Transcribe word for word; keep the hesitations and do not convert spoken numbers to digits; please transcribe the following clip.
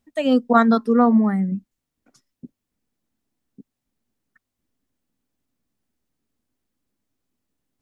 que cuando tú lo mueves.